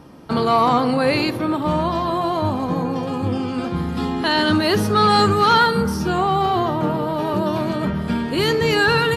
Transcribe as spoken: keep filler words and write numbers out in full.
I'm a long way from home, and I miss my loved one so. In the early